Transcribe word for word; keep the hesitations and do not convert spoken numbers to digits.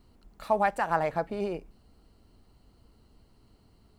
เขาวัดจากอะไรครับพี่